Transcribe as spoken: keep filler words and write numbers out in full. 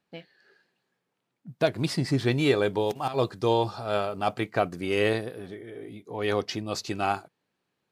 Nie. Tak myslím si, že nie, lebo málo kto napríklad vie o jeho činnosti na